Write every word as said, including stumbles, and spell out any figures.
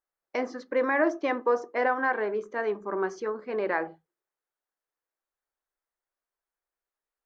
En sus primeros tiempos era una revista de información general.